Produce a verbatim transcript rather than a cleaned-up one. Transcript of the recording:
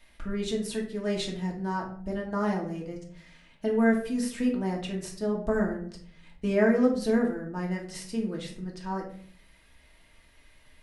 Parisian circulation had not been annihilated, and where a few street lanterns still burned, the aerial observer might have distinguished the metallic